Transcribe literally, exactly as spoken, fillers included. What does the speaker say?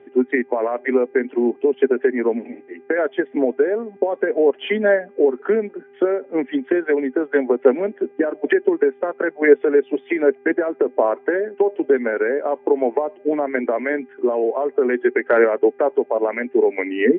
Constituției valabilă pentru toți cetățenii României. Pe acest model poate oricine, oricând, să înființeze unități de învățământ, iar bugetul de stat trebuie să le susțină. Pe de altă parte, tot U D M R a promovat un amendament la o altă lege pe care a adoptat-o Parlamentul României,